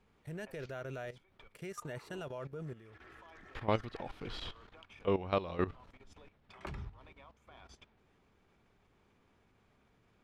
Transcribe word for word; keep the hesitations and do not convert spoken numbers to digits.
हिन किरदार लाइ खेस नेशनल अवार्ड भी मिलियो। Private office. Oh, hello.